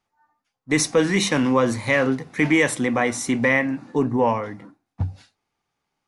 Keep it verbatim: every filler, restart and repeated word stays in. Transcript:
This position was held previously by C. Ben Woodward.